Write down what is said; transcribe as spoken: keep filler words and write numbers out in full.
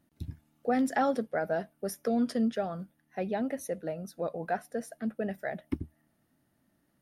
Gwen's elder brother was Thornton John; her younger siblings were Augustus and Winifred.